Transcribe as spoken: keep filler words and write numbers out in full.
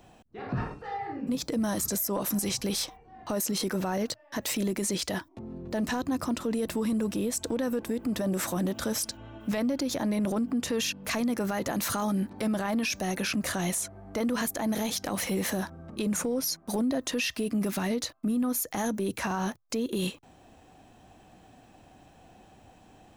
Nicht immer ist es so offensichtlich. Häusliche Gewalt hat viele Gesichter. Dein Partner kontrolliert, wohin du gehst oder wird wütend, wenn du Freunde triffst. Wende dich an den runden Tisch Keine Gewalt an Frauen im Rheinisch-Bergischen Kreis. Denn du hast ein Recht auf Hilfe. Infos runder Tisch gegen Gewalt R B K punkt de